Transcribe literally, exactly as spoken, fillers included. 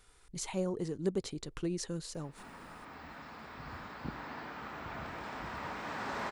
Miss Hale is at liberty to please herself.